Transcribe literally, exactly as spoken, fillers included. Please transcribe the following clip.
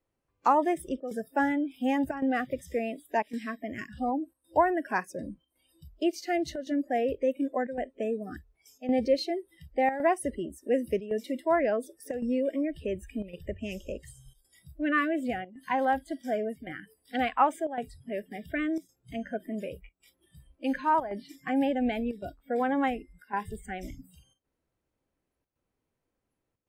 All this equals a fun, hands-on math experience that can happen at home or in the classroom. Each time children play, they can order what they want. In addition, there are recipes with video tutorials so you and your kids can make the pancakes. When I was young, I loved to play with math, and I also liked to play with my friends and cook and bake. In college, I made a menu book for one of my class assignments.